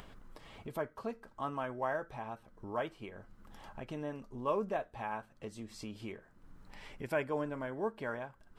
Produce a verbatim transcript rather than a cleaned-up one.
If I click on my wire path right here, I can then load that path as you see here. If I go into my work area,